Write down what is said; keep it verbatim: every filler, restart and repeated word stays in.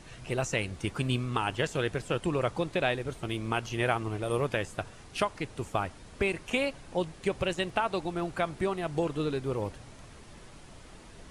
che la senti e quindi immagini. Adesso le persone, tu lo racconterai, le persone immagineranno nella loro testa ciò che tu fai. Perché ho, ti ho presentato come un campione a bordo delle due ruote?